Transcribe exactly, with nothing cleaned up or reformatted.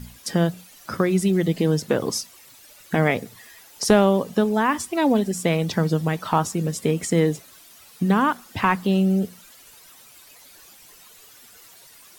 to crazy, ridiculous bills. All right. So the last thing I wanted to say in terms of my costly mistakes is not packing